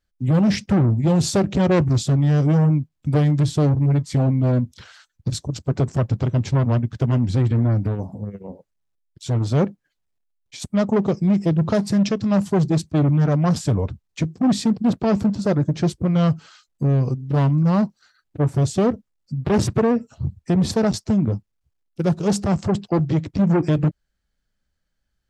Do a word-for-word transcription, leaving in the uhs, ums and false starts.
Eu nu știu, eu încerc chiar Robinson, eu de investor urmăriți un discurs pe tot foarte tare, cam ceva de câteva zeci de mii de cenzări, și spune acolo că educația niciodată n-a fost despre iluminarea maselor, ci pur și simplu despre alfabetizare, că ce spunea uh, doamna profesor, despre emisfera stângă. Că dacă ăsta a fost obiectivul educației,